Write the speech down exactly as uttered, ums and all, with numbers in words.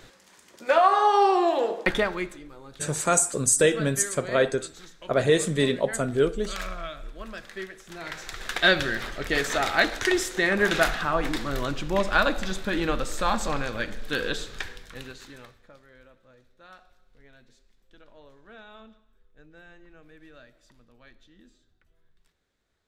No! I can't wait to eat my lunch. Verfasst und Statements verbreitet, aber helfen wir den Opfern wirklich? One of my favorite snacks ever. Okay, so I'm pretty standard about how I eat my Lunchables. I like to just put, you know, the sauce on it like this and just, you know, cover it up like that. We're gonna just get it all around and then, you know, maybe like some of the white cheese.